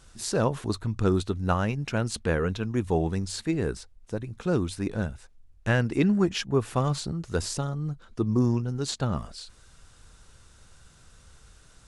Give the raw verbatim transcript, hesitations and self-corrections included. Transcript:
itself was composed of nine transparent and revolving spheres that enclosed the earth, and in which were fastened the sun, the moon, and the stars.